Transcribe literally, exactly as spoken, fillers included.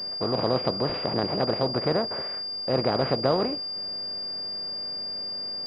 بقول له خلاص طب بص احنا هنحلها بالحب كده، ارجع يا باشا الدوري